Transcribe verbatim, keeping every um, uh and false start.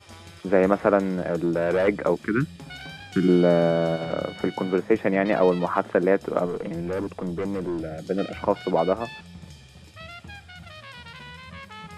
زي مثلا الراج او كده في ال في الكونفرسيشن يعني، او المحادثه اللي هي بتبقى يعني اللي هي بتكون بين ال- بين الاشخاص وبعضها.